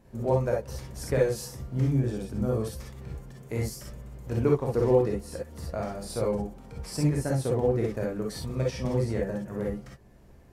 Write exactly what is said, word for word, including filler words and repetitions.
One that scares new users the most is the look of the raw data set. Uh, so single sensor raw data looks much noisier than array.